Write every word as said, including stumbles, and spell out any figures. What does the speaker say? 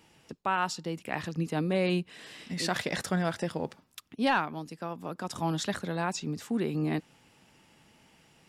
De Pasen deed ik eigenlijk niet aan mee. Je zag je echt gewoon heel erg tegenop? Ja, want ik had, ik had gewoon een slechte relatie met voeding. En